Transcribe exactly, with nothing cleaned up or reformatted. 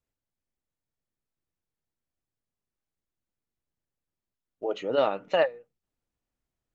我觉得啊在